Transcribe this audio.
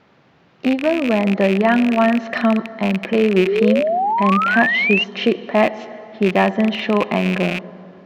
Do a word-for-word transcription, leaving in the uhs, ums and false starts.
Even when the young ones come and play with him and touch his cheek pads, he doesn't show anger.